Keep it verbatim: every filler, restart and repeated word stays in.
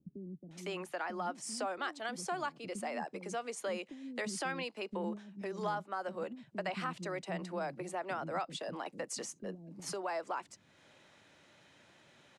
things that I love so much. And I'm so lucky to say that, because obviously there are so many people who love motherhood, but they have to return to work because they have no other option. Like, that's just it's a way of life.